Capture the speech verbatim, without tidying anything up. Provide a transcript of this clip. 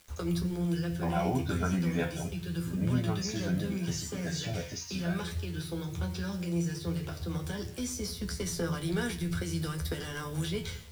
Comme tout le monde l'appelait, dans la haute vallée du Verdon, le minimum saisonnier de précipitations est estimé. Il a marqué de son empreinte l'organisation départementale et ses successeurs, à l'image du président actuel Alain Rouget,